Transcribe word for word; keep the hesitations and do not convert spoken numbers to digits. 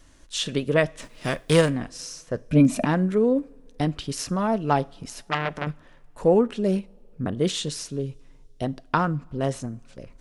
She regret her illness, said Prince Andrew, and he smiled like his father, coldly, maliciously, and unpleasantly.